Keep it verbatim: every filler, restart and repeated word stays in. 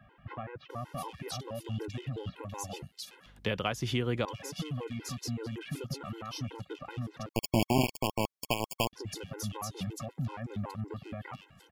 Freiheitsstrafe auf die Anordnung der Sicherungsverwahrung. Der dreißigjährige